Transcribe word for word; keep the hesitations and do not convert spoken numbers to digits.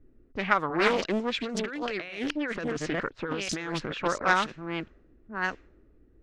To have a real Englishman's drink, eh? Said the Secret Service man with a short laugh.